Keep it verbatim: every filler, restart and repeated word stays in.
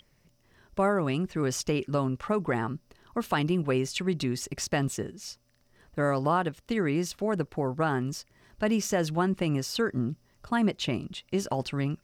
borrowing through a state loan program, or finding ways to reduce expenses. There are a lot of theories for the poor runs, but he says one thing is certain: climate change is altering